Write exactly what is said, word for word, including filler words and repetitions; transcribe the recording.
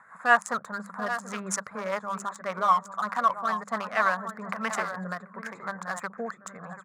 First symptoms of her disease appeared on Saturday last. I cannot find that any error has been committed in the medical treatment as reported to me.